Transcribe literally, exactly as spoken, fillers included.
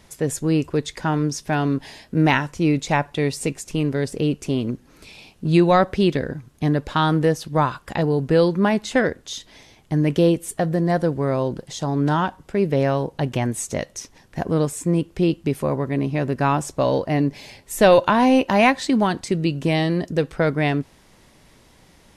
this week, which comes from Matthew chapter sixteen, verse eighteen. You are Peter, and upon this rock I will build my church, and the gates of the netherworld shall not prevail against it. That little sneak peek before we're going to hear the gospel. And so I, I actually want to begin the program